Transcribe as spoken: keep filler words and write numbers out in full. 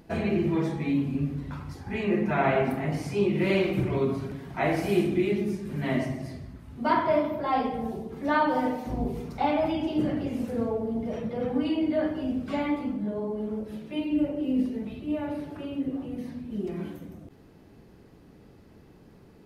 Before speaking, springtime, I see rainflows, I see birds' nests. Butterfly too, flower too, everything is growing, the wind is gently blowing, spring is here, spring is here.